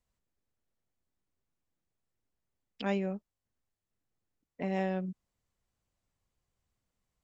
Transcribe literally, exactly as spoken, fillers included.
ايوه. آم،